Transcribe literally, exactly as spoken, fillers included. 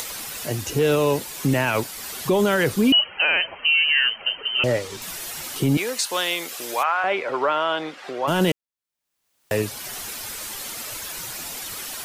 until now. Golnar, if we... Hey, can you explain why Iran wanted...